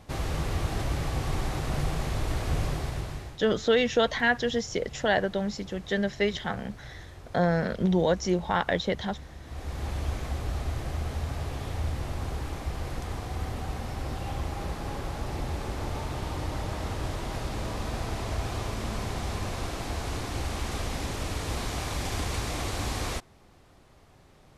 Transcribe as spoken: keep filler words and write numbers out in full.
就所以说他就是写出来的东西就真的非常嗯逻辑化，而且他